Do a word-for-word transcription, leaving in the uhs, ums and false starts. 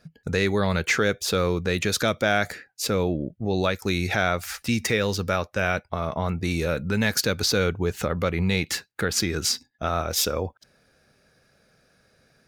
They were on a trip, so they just got back. So we'll likely have details about that uh, on the uh, the next episode with our buddy Nate Garcias. Uh, so